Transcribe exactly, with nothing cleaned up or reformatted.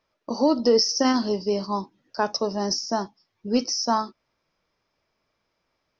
Route de Saint-Révérend, quatre-vingt-cinq, huit cents